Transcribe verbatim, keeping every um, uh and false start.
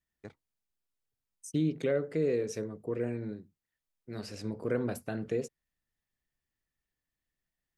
Sí, claro que se me ocurren, no sé, se me ocurren bastantes.